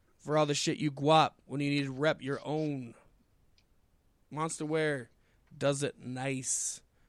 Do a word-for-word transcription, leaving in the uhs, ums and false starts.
for all the shit you guap when you need to rep your own. Monsterwear does it nice.